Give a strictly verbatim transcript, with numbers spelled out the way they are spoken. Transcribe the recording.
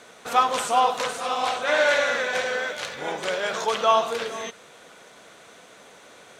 فهم و صاف و ساده موقع خداحافظی